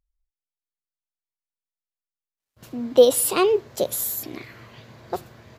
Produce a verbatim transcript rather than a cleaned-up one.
this and this now.